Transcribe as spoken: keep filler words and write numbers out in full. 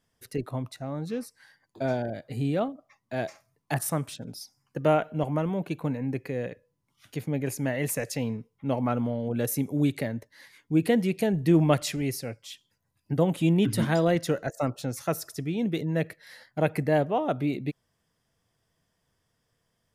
تيك هوم تشالنجز هي اسامبشنز. دابا نورمالمون كيكون عندك كيف ما قال اسماعيل ساعتين نورمالمون ولا سيم ويكند ويكند you can't do much research donc you need to highlight your assumptions. خاصك تبين بانك راك دابا